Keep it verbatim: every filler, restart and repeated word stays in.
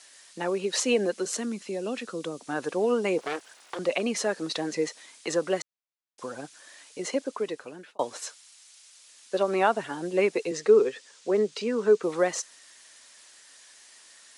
Now we have seen that the semi-theological dogma that all labour, under any circumstances, is a blessed labourer, is hypocritical and false. But on the other hand, labour is good when due hope of rest